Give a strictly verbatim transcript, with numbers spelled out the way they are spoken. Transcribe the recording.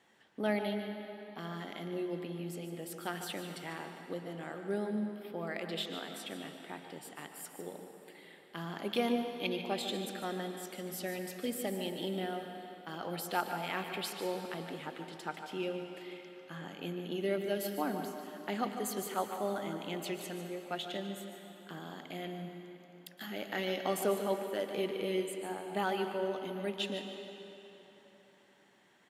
learning, uh, and we will be using this classroom tab within our room for additional extra math practice at school. Uh, again, any questions, comments, concerns, please send me an email uh, or stop by after school. I'd be happy to talk to you uh, in either of those forms. I hope this was helpful and answered some of your questions, uh, and I, I also hope that it is uh, valuable enrichment